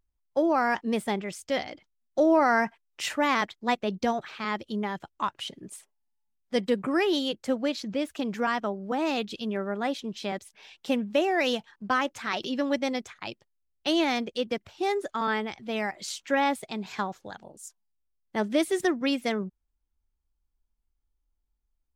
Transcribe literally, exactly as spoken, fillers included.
or misunderstood, or trapped like they don't have enough options. The degree to which this can drive a wedge in your relationships can vary by type, even within a type, and it depends on their stress and health levels. Now, this is the reason